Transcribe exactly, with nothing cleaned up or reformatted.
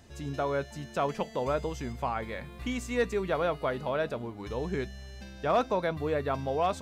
戰鬥嘅節奏速度咧都算快嘅。P C 咧只要入一入櫃台咧就會回到血。有一個嘅每日任務啦，屬